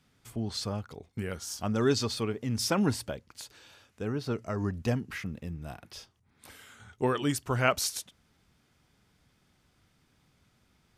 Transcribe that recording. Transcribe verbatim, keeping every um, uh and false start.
full circle. Yes. And there is a sort of, in some respects, there is a, a redemption in that. Or at least perhaps